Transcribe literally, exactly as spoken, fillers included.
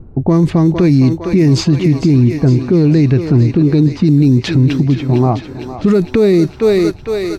官方对于电视剧、电影等各类的整顿跟禁令层出不穷啊。除了对对对